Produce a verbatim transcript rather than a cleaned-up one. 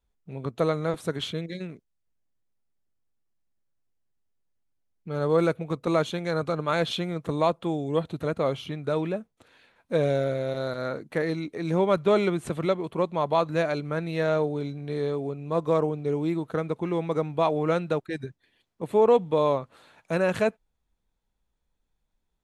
ممكن تطلع لنفسك الشنجن. ما انا بقول لك ممكن تطلع شنجن. انا أنا معايا الشنجن طلعته ورحت ثلاثة وعشرين دولة. آه كال- اللي هما الدول اللي بتسافر لها بالقطارات مع بعض، اللي هي المانيا والن- والمجر والنرويج والكلام ده كله، هم جنب بعض، وهولندا وكده. وفي اوروبا آه. انا اخدت